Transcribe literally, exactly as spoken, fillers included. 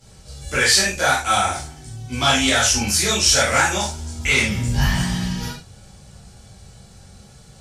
presenta a María Asunción Serrano en